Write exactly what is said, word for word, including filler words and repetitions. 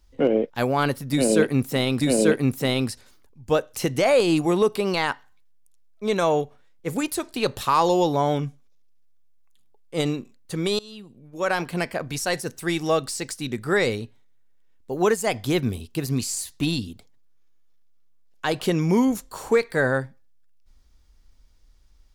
Right. I wanted to do right. certain things, do right. certain things. But today we're looking at, you know, if we took the Apollo alone, and to me, what I'm kind of, besides the three lug sixty degree, but what does that give me? It gives me speed. I can move quicker